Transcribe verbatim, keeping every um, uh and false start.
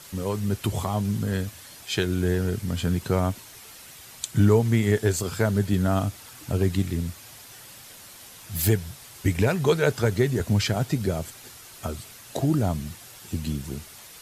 מאוד מתוחם של מה שנקרא לא מאזרחי המדינה הרגילים. ובגלל גודל הטרגדיה, כמו שאת הגבת, אז כולם הגיבו.